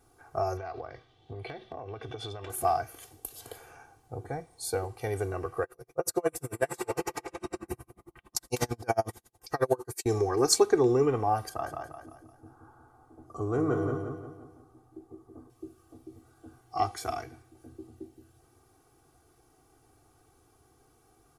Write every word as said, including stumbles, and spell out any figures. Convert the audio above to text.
uh, that way. Okay, oh, look at this as number five. Okay, so can't even number correctly. Let's go into the next one and uh, try to work a few more. Let's look at aluminum oxide. Aluminum oxide.